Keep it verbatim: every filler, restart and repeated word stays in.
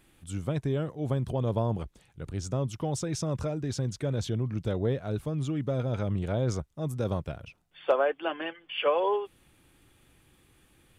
Du vingt et un au vingt-trois novembre, le président du Conseil central des syndicats nationaux de l'Outaouais, Alfonso Ibarra Ramirez, en dit davantage. Ça va être la même chose.